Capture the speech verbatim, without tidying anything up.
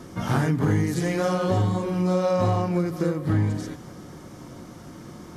I'm breezing along, along with the breeze.